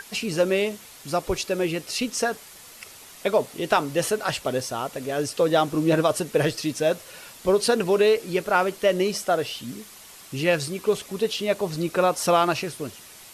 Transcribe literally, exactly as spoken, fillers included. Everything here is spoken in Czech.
V naší zemi započteme, že třicet, jako je tam deset až padesát, tak já z toho dělám průměr dvacet pět až třicet procent vody je právě té nejstarší, že vzniklo skutečně jako vznikla celá naše sluneční.